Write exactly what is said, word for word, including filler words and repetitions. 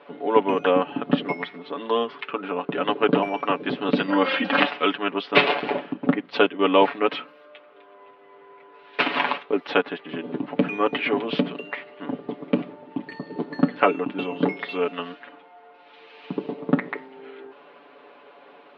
Urlaub, aber da hatte ich noch was ganz anderes. Konnte ich auch noch die anderen Projekte auch machen, aber diesmal ist ja nur Feed Ultimate, was dann die Zeit überlaufen wird. Weil zeittechnisch eben problematischer ist und hm, halt noch diese sozusagen